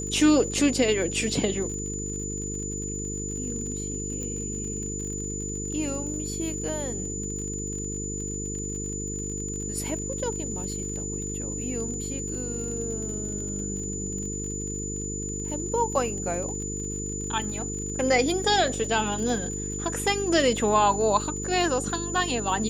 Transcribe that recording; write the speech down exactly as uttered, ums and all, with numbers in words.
주, 주재료, 주재료. 이 음식에, 이 음식은 세부적인 맛이 있다고 했죠. 이 음식은 햄버거인가요? 아니요. 근데 힌트를 주자면은 학생들이 좋아하고 학교에서 상당히 많이